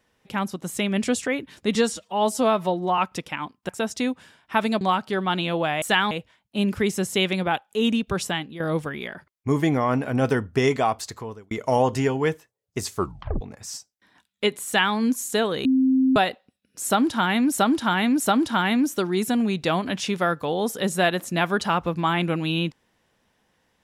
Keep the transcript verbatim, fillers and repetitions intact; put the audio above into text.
accounts with the same interest rate. They just also have a locked account access to. Having them lock your money away sound increases saving about eighty percent year over year. Moving on, another big obstacle that we all deal with is forgetfulness. It sounds silly, but sometimes, sometimes, sometimes the reason we don't achieve our goals is that it's never top of mind when we need.